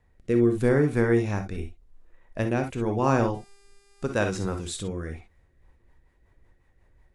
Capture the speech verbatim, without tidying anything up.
They were very, very happy, and after a while, but that is another story.